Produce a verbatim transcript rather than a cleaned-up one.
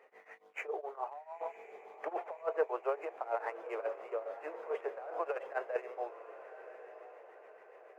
که اونها دو فاز بزرگ فرهنگی و سیاسی رو پشت سر گذاشتن در این موضوع.